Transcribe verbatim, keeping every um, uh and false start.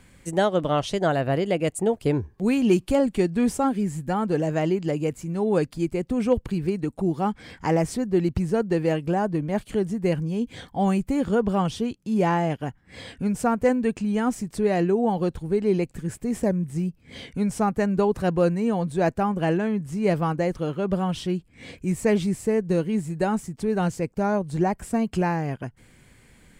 Résidents rebranchés dans la vallée de la Gatineau, Kim. Oui, les quelques deux cents résidents de la vallée de la Gatineau euh, qui étaient toujours privés de courant à la suite de l'épisode de verglas de mercredi dernier ont été rebranchés hier. Une centaine de clients situés à l'eau ont retrouvé l'électricité samedi. Une centaine d'autres abonnés ont dû attendre à lundi avant d'être rebranchés. Il s'agissait de résidents situés dans le secteur du lac Saint-Clair.